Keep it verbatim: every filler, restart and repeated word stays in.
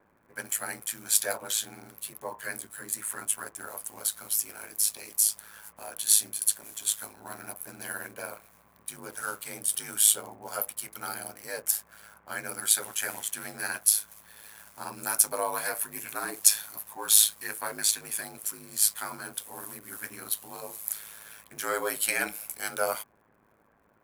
been trying to establish and keep all kinds of crazy fronts right there off the west coast of the United States. Uh, it just seems it's going to just come running up in there and uh, do what hurricanes do, so we'll have to keep an eye on it. I know there are several channels doing that. Um, that's about all I have for you tonight. Of course, if I missed anything, please comment or leave your videos below. Enjoy while you can, and uh,